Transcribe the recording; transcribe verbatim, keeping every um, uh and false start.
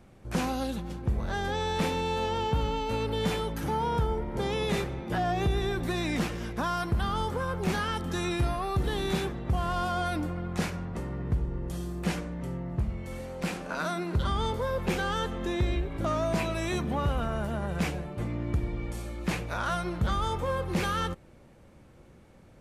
But when you call me baby, I know I'm not the only one. I know I'm not the only one. I know I'm not.